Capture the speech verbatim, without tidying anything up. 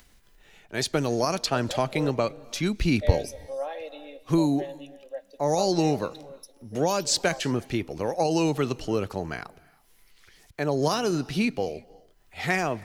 And I spend a lot of time talking about two people who are all over, broad spectrum of people. They're all over the political map. And a lot of the people have